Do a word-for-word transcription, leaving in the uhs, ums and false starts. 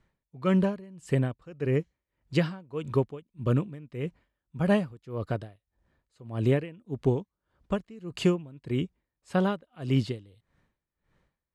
ᱩᱜᱟᱱᱰᱟ ᱨᱮᱱ ᱥᱮᱱᱟ ᱯᱷᱟᱹᱫᱽ ᱨᱮ ᱡᱟᱦᱟᱸ ᱜᱚᱡᱼᱜᱚᱯᱚᱡ ᱵᱟᱹᱱᱩᱜ ᱢᱮᱱᱛᱮ ᱵᱟᱰᱟᱭ ᱦᱚᱪᱚ ᱟᱠᱟᱫᱟᱭ ᱥᱳᱢᱟᱞᱤᱭᱟ ᱨᱮᱱ ᱩᱯᱚᱼᱯᱨᱚᱛᱤᱨᱩᱠᱷᱤᱭᱟᱹ ᱢᱚᱱᱛᱨᱤ ᱥᱟᱞᱟᱫ ᱟᱞᱤ ᱡᱮᱞᱮ ᱾